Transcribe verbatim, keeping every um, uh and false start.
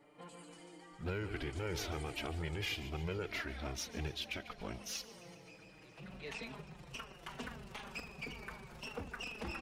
Nobody knows how much ammunition the military has in its checkpoints. Guessing.